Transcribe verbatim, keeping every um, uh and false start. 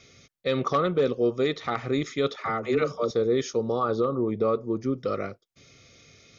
امکان بالقوه تحریف یا تغییر خاطره شما از آن رویداد وجود دارد.